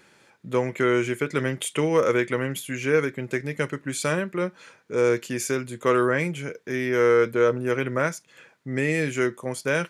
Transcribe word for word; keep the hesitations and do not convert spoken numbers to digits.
Donc, heu, j'ai fait le même tuto avec le même sujet, avec une technique un peu plus simple, heu, qui est celle du color range et heu, d'améliorer le masque. Mais je considère